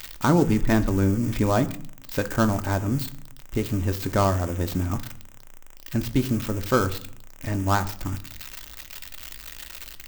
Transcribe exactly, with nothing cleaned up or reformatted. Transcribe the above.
"I will be Pantaloon, if you like," said Colonel Adams, taking his cigar out of his mouth, and speaking for the first and last time.